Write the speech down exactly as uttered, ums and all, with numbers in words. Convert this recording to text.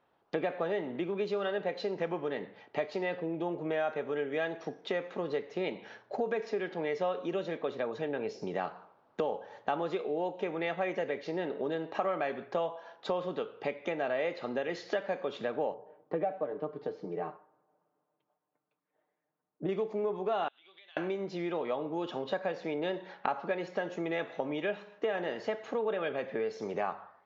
백약관은 미국이 지원하는 백신 대부분은 백신의 공동구매와 배분을 위한 국제 프로젝트인 코백스를 통해서 이뤄질 것이라고 설명했습니다. 또 나머지 오억 개분의 화이자 백신은 오는 팔월 말부터 저소득 백 개 나라에 전달을 시작할 것이라고 백악관은 덧붙였습니다. 미국 국무부가 미국의 난민 지위로 영구 정착할 수 있는 아프가니스탄 주민의 범위를 확대하는 새 프로그램을 발표했습니다.